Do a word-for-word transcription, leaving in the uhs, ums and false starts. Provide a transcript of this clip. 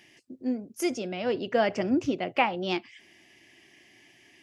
嗯，自己没有一个整体的概念。